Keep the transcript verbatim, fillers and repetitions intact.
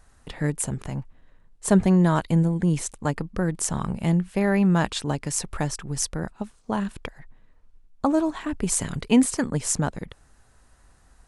It heard something, something not in the least like a bird song and very much like a suppressed whisper of laughter, a little happy sound instantly smothered.